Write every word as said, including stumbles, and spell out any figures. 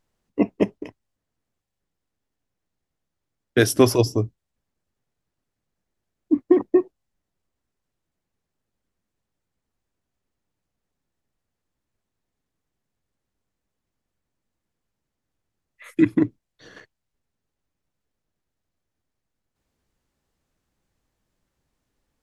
Pesto soslu.